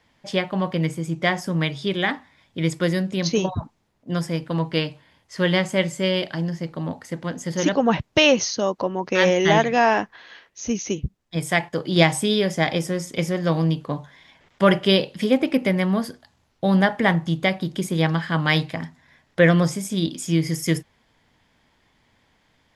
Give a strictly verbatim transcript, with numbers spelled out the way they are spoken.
chía como que necesitas sumergirla y después de un tiempo, Sí, no sé, como que suele hacerse, ay, no sé, como que se, pon- se sí, suele... como espeso, como que Ándale, larga. Sí, sí. exacto. Y así, o sea, eso es, eso es lo único. Porque fíjate que tenemos una plantita aquí que se llama Jamaica, pero no sé si, si, si, si